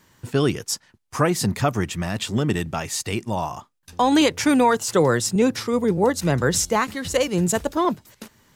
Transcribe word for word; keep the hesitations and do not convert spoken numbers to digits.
Affiliates. Price and coverage match limited by state law. Only at True North stores, new True Rewards members stack your savings at the pump.